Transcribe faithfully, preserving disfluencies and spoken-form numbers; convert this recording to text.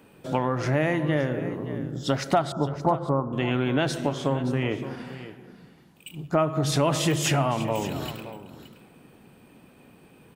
raspoloženje, za šta smo sposobni ili nesposobni, kako se osjećamo.